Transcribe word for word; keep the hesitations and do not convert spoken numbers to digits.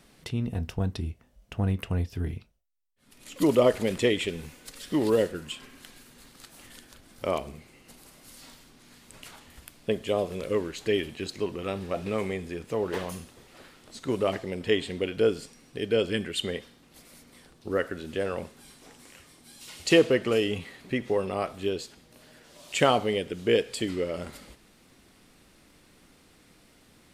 eighteen and twenty, twenty twenty-three. School documentation, school records. Um, I think Jonathan overstated just a little bit. I'm by no means the authority on school documentation, but it does it does interest me. Records in general. Typically, people are not just chomping at the bit to uh,